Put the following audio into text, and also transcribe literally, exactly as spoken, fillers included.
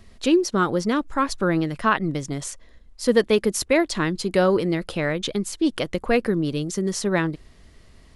James Mott was now prospering in the cotton business, so that they could spare time to go in their carriage and speak at the Quaker meetings in the surrounding